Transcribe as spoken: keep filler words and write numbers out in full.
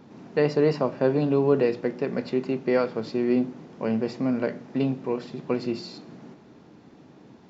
there is A risk of having lower than expected maturity payouts for savings or investment like linked policies